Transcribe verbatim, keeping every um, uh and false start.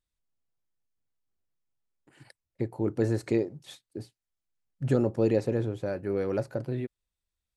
Qué cool, pues es que es- es- yo no podría hacer eso, o sea, yo veo las cartas y yo,